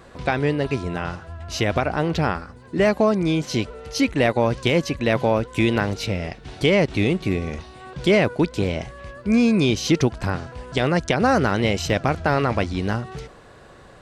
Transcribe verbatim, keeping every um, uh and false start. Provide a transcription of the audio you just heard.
感染那个人啊，血白安查，那个年纪，这那个这这那个就难吃，这短短，这估计，你你洗足汤，让那加拿大呢血白当那把人呢。